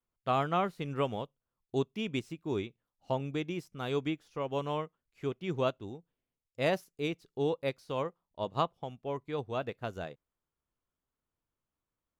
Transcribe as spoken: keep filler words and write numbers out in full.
Turner চিণ্ড্ৰমত অতি বেছিকৈ সংবেদী স্নায়ৱিক শ্ৰৱণৰ ক্ষতি হোৱাটো এছ এইচ অ’ এক্সৰ অভাৱ সম্পৰ্কীয় হোৱা দেখা যায়।